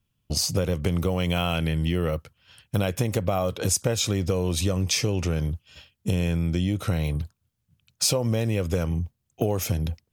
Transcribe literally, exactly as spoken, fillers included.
that have been going on in Europe. And I think about especially those young children in the Ukraine, so many of them orphaned,